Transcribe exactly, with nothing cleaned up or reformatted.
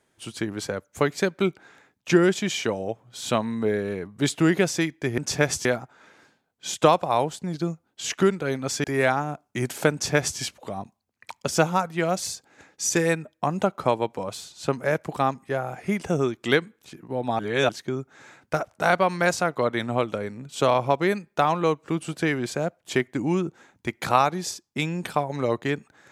tv-serier. For eksempel Jersey Shore, som øh, hvis du ikke har set det, fantastisk her. Stop afsnittet, skynd dig ind og se. Det er et fantastisk program. Og så har de også serien Undercover Boss, som er et program, jeg helt havde glemt, hvor meget jeg elskede. Der, der er bare masser af godt indhold derinde. Så hop ind, download Pluto T V's app, tjek det ud. Det er gratis, ingen krav om login.